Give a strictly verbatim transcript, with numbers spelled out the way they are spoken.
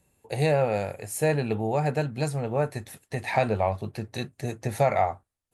هي السائل اللي جواها ده، البلازما اللي جواها تتف- تتحلل على طول، تت- تت- تفرقع.